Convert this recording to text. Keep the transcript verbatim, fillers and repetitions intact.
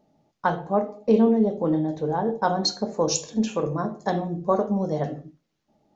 El port era una llacuna natural abans que fos transformat en un port modern.